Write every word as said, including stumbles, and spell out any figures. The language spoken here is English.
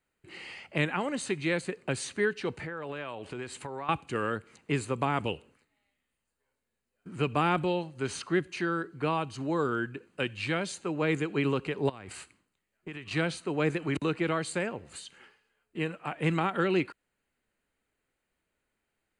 And I want to suggest that a spiritual parallel to this Phoropter is the Bible. The Bible, the Scripture, God's Word adjusts the way that we look at life. It adjusts the way that we look at ourselves. In, in my early